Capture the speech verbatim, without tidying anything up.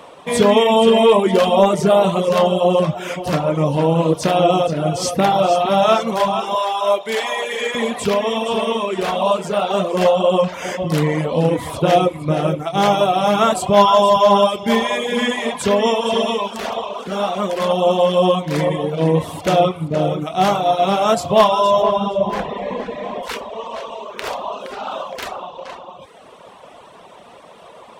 تو یا زهرا تنها تر از تنها بی تو یا زهرا می افتم من از پا بی تو زهرا می افتم من از پا